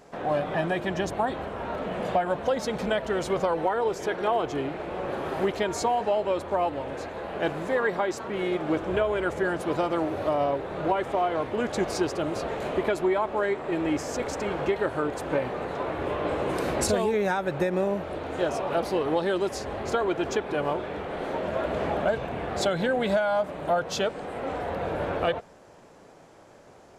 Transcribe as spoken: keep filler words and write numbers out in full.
and they can just break. By replacing connectors with our wireless technology, we can solve all those problems at very high speed with no interference with other uh, Wi-Fi or Bluetooth systems, because we operate in the sixty gigahertz band. So, so here you have a demo? Yes, absolutely. Well, here, let's start with the chip demo. Right. So here we have our chip. I